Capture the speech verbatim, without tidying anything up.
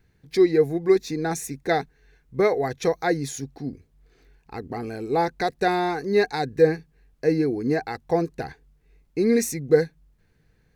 tso yevublotsi na Sika be wòatsɔ ayi suku. Agbalẽ la katã nye ade eye wònye akɔnta. Eŋli sigbe.